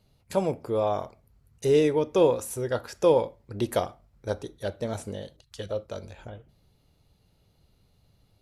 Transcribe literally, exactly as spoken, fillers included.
科目は英語と数学と理科だってやってますね。理系だったんで、はい。